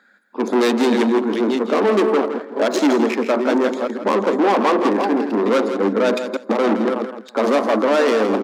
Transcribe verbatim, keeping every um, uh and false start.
крупные деньги выгружены в экономику, активы на счетах коммерческих банков, ну а банки решили, что называется, поиграть на рынке, сказав аграрии,